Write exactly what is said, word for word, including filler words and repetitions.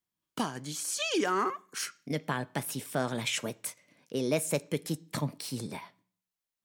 Pas d'ici, hein? Ne parle pas si fort, la chouette, et laisse cette petite tranquille.